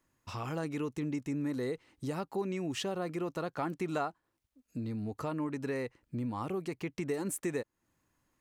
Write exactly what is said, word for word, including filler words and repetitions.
ಹಾಳಾಗಿರೋ ತಿಂಡಿ ತಿಂದ್ಮೇಲೆ ಯಾಕೋ ನೀವ್ ಹುಷಾರಾಗಿರೋ ಥರ ಕಾಣ್ತಿಲ್ಲ. ನಿಮ್ ಮುಖ ನೋಡಿದ್ರೆ ನಿಮ್ ಆರೋಗ್ಯ ಕೆಟ್ಟಿದೆ ಅನ್ಸ್ತಿದೆ.